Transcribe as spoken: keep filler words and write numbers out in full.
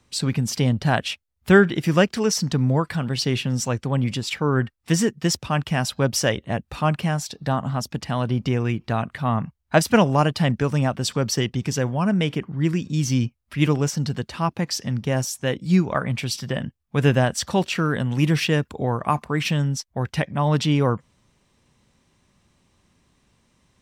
so we can stay in touch. Third, if you'd like to listen to more conversations like the one you just heard, visit this podcast website at podcast dot hospitality daily dot com. I've spent a lot of time building out this website because I want to make it really easy for you to listen to the topics and guests that you are interested in, whether that's culture and leadership or operations or technology or